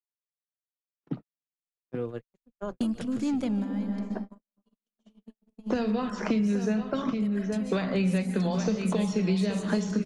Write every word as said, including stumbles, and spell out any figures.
Including the mind. Savoir ce qui nous attend. Ouais, exactement. Sauf qu'on sait déjà presque